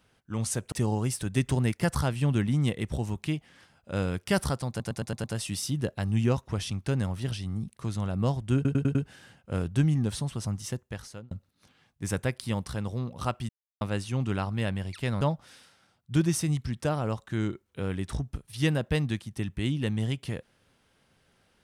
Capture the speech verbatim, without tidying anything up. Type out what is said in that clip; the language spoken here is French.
Le onze septembre, les terroristes détournaient quatre avions de ligne et provoquaient euh, quatre attentats suicides à New York, Washington et en Virginie, causant la mort de euh, deux mille neuf cent soixante-dix-sept personnes. Des attaques qui entraîneront rapidement l'invasion de l'armée américaine en temps. Deux décennies plus tard, alors que euh, les troupes viennent à peine de quitter le pays, l'Amérique